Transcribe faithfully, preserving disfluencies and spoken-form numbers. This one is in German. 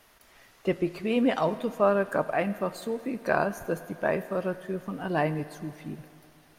Der bequeme Autofahrer gab einfach so viel Gas, dass die Beifahrertür von alleine zufiel.